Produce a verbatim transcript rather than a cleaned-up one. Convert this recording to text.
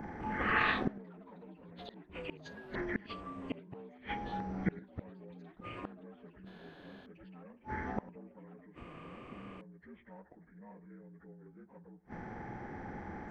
start கொடுத்தீங்கன்னா அதுலேயே வந்துட்டு உங்களுக்கு கண்ட்ரோல்